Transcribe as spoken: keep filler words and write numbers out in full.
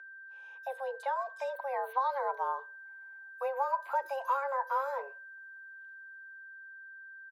If we don't think we are vulnerable, we won't put the armor on.